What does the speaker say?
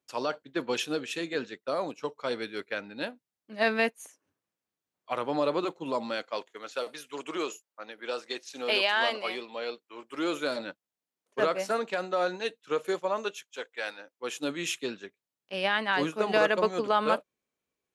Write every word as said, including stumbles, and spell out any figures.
Salak bir de başına bir şey gelecek, tamam mı? Çok kaybediyor kendini. Evet. Araba maraba da kullanmaya kalkıyor. Mesela biz durduruyoruz. Hani biraz geçsin öyle E kullan, yani. ayıl mayıl durduruyoruz yani. Tabii. Bıraksan kendi haline trafiğe falan da çıkacak yani. Başına bir iş gelecek. E yani O yüzden alkollü araba bırakamıyorduk kullanmak da.